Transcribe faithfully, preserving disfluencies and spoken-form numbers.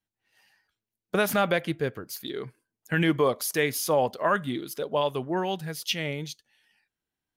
But that's not Becky Pippert's view. Her new book, Stay Salt, argues that while the world has changed,